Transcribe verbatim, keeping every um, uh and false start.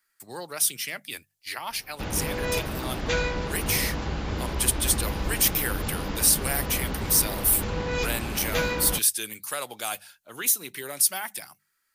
World Wrestling Champion Josh Alexander taking on Rich, um, just just a rich character, the swag champ himself, Ren Jones, just an incredible guy. Uh, recently appeared on SmackDown.